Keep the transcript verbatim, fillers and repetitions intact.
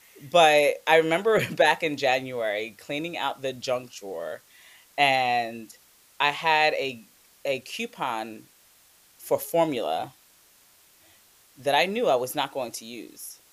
But I remember back in January cleaning out the junk drawer, and I had a a coupon for formula that I knew I was not going to use.